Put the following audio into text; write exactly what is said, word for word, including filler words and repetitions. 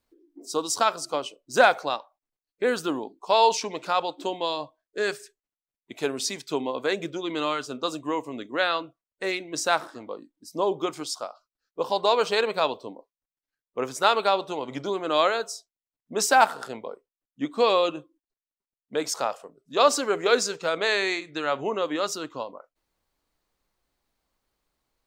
So the schach is kosher. Ze aklal. Here's the rule. Kol shu mekabel tuma. If you can receive tuma of ein gedulim min haaretz and it doesn't grow from the ground, ein misachim by you. It's no good for schach. V'chol davar she'ein mekabel tuma. But if it's not mekabel tuma, v'gedulim min haaretz, misachim by you. You could make schach from it. Yosef Rav Yosef Kamei, the Rav Huna of Yosef Kamar.